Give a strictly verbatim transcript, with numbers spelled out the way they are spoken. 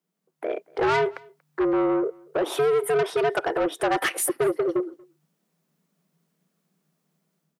で、あの、休日の昼とかでも人がたくさんいる。